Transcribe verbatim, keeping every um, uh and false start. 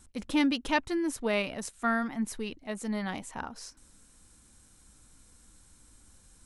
It can be kept in this way as firm and sweet as in an ice house.